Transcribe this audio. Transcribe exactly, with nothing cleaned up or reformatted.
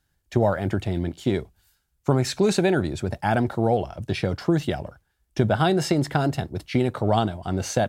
to our entertainment queue. From exclusive interviews with Adam Carolla of the show Truth Yeller, to behind-the-scenes content with Gina Carano on the set